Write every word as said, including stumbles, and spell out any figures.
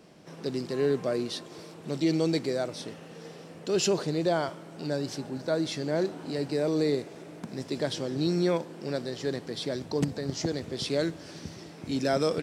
del interior del país, no tienen dónde quedarse. Todo eso genera una dificultad adicional y hay que darle, en este caso al niño, una atención especial, contención especial, y la,